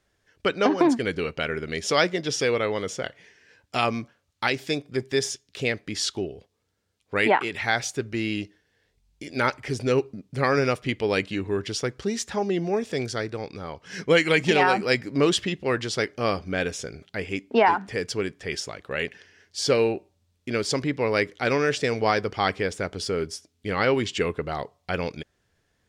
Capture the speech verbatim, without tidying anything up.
But no one's going to do it better than me, so I can just say what I want to say. Um, I think that this can't be school, right? Yeah. It has to be not because no, there aren't enough people like you who are just like, please tell me more things I don't know. Like, like you yeah. know, like, like most people are just like, oh, medicine. I hate. Yeah, it, it's what it tastes like, right? So, you know, some people are like, I don't understand why the podcast episodes. You know, I always joke about I don't.